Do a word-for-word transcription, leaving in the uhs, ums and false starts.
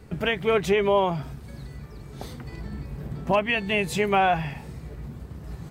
Priključimo pobjednicima